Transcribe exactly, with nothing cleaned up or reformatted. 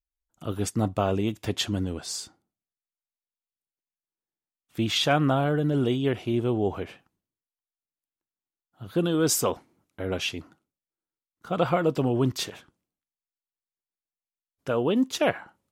agus na bailíag titse nuas. Bhí seannair ina lí ar thaobh mhóthir. A ghinú isal ar sin. Cad a tharla do mo winter. Da winter?